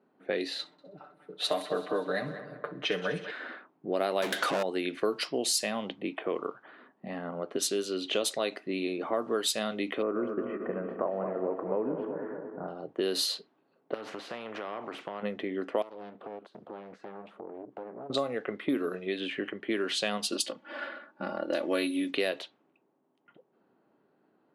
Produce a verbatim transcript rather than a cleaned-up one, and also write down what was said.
interface software program, Jimry, what I like to call the virtual sound decoder. And what this is is just like the hardware sound decoders that you can install in your locomotives. Uh, this does the same job, responding to your throttle inputs and playing sounds for you, but it runs on your computer and uses your computer's sound system. Uh, that way you get